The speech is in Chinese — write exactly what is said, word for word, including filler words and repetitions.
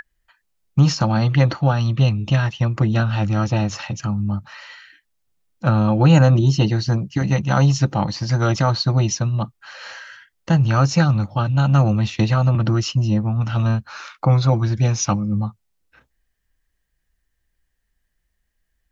你扫完一遍吐完一遍，你第二天不一样还得要再彩妆吗？呃，我也能理解，就是就要要一直保持这个教室卫生嘛。但你要这样的话，那那我们学校那么多清洁工，他们工作不是变少了吗？